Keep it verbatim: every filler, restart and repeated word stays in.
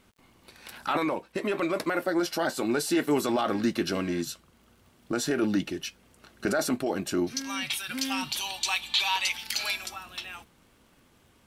I don't know. Hit me up. And matter of fact, let's try some. Let's see if it was a lot of leakage on these. Let's hear the leakage. Because that's important too.